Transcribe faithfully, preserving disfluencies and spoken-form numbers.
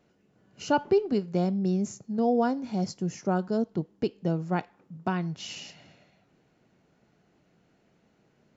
shopping with them means no one has to struggle to pick the right bunch